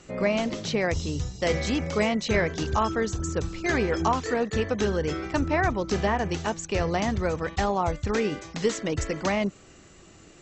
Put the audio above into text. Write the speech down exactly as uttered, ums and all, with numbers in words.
Grand Cherokee. The Jeep Grand Cherokee offers superior off-road capability comparable to that of the upscale Land Rover L R three. This makes the Grand